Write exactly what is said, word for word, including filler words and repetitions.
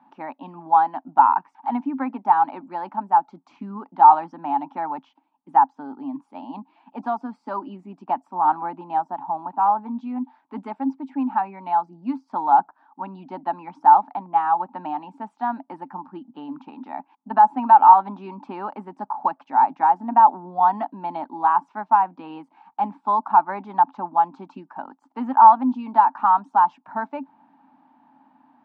here in one box. And if you break it down, it really comes out to two dollars a manicure, which is absolutely insane. It's also so easy to get salon-worthy nails at home with Olive and June. The difference between how your nails used to look when you did them yourself and now with the Mani system is a complete game changer. The best thing about Olive and June too is it's a quick dry. Dries in about one minute, lasts for five days, and full coverage in up to one to two coats. Visit olive and june dot com slash perfect